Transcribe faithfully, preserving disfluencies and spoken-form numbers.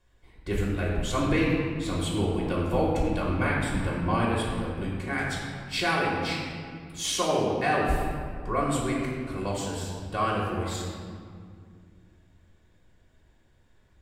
Different labels, some big, some small. We've done Volt, we've done Max, we've done Midas, we've done Blue Cat, Challenge, Soul, Elf, Brunswick, Colossus, Dynavoice,